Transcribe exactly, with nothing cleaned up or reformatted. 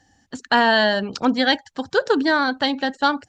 Euh, en direct pour toutes ou bien t'as une plateforme